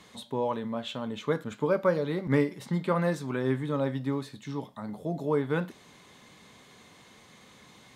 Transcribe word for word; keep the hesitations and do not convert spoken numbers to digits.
sport, les machins, les chouettes. Je pourrais pas y aller, mais Sneakerness, vous l'avez vu dans la vidéo, c'est toujours un gros gros event.